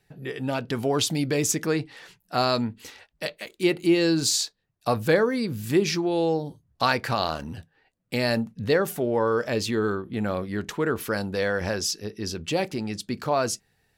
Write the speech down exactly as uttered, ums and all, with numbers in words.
not divorce me, basically. Um, it is a very visual icon. And therefore, as your, you know, your Twitter friend there has is objecting, it's because